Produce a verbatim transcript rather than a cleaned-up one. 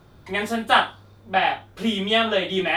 งั้นฉันจัดแบบพรีเมียมเลยดีไหม